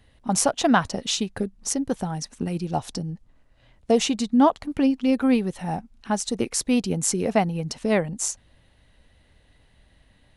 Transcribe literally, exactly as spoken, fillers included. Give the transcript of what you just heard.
On such a matter she could sympathise with Lady Lufton, though she did not completely agree with her as to the expediency of any interference.